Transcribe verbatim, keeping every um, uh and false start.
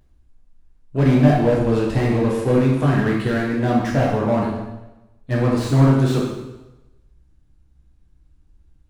What he met with was a tangle of floating finery carrying a numbed traveler on it, and with a snort of disappointment,